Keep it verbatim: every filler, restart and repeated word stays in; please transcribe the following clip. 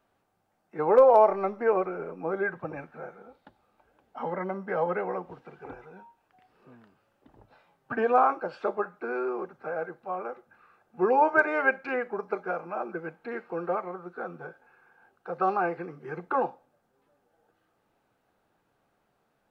எவ்வளோ அவரை நம்பி அவர் முதலீடு பண்ணியிருக்கிறாரு, அவரை நம்பி அவர் எவ்வளோ கொடுத்துருக்கிறாரு. இப்படிலாம் கஷ்டப்பட்டு ஒரு தயாரிப்பாளர் இவ்வளோ பெரிய வெற்றியை கொடுத்துருக்காருன்னா அந்த வெற்றியை கொண்டாடுறதுக்கு அந்த கதாநாயகன் இங்கே இருக்கணும்.